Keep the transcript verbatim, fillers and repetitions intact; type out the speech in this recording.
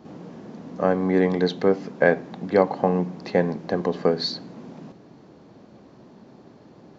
I'm meeting Lisbeth at Giok Hong Tian Temple first.